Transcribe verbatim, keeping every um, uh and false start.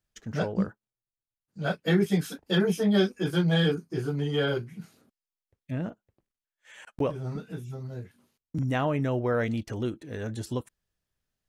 controller. Not, not everything. Everything is, is in there. Is in the. Uh, yeah. Well, is in, is in there. Now I know where I need to loot. I'll just look